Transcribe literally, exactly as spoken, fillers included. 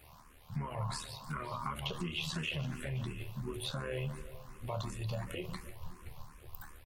Marks. Uh, after each session ended, would say, "But is it epic?"